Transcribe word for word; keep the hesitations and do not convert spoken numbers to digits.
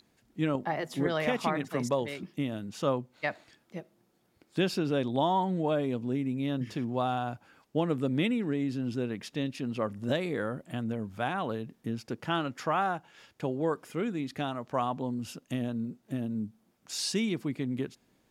you know, uh, it's we're really catching a hard it from both ends. So yep, yep. This is a long way of leading into why one of the many reasons that extensions are there and they're valid is to kind of try to work through these kind of problems and and see if we can get